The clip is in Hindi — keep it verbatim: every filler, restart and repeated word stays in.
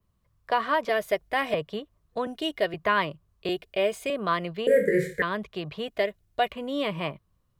कहा जा सकता है कि, उनकी कविताएँ, एक ऐसे मानवीय दृष्टांत के भीतर, पठनीय हैं